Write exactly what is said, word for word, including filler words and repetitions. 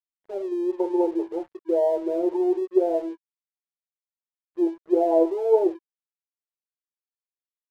ช่วงนี้มันวันหยุดนักศึกษานะรู้หรือยังหยุดยาวด้วย